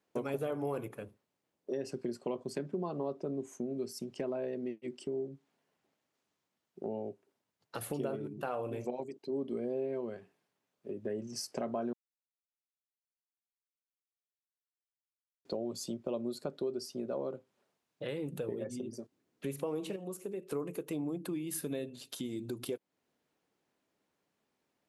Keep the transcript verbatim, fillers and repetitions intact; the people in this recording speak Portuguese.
É mais harmônica. É, só que eles colocam sempre uma nota no fundo, assim, que ela é meio que o... o a fundamental, né? Envolve tudo, é, ué. E daí eles trabalham tom, assim, pela música toda, assim, é da hora. É, então, e, principalmente na música eletrônica tem muito isso, né, de que, do que